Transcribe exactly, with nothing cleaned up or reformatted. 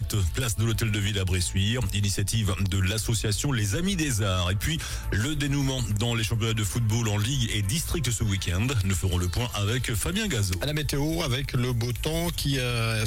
place de l'Hôtel de Ville à Bressuire, initiative de l'association Les Amis des Arts. Et puis, le dénouement dans les championnats de football en Ligue et District ce week-end. Nous ferons le point avec Fabien Gazot. À la météo, avec le beau temps qui euh,